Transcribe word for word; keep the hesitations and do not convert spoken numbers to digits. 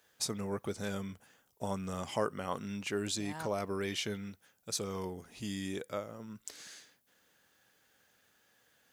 Some to work with him on the Heart Mountain Jersey yeah. collaboration. So he um,